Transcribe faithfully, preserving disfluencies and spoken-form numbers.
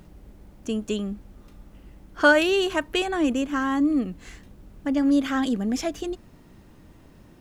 จริงๆเฮ้ยแฮปปี้หน่อยดิทันมันยังมีทางอีกมันไม่ใช่ที่นี่